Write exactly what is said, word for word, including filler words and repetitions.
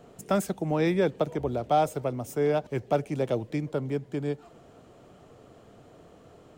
Instancias como ella, el Parque Por la Paz, el Balmaceda, el Parque Ilacautín también tiene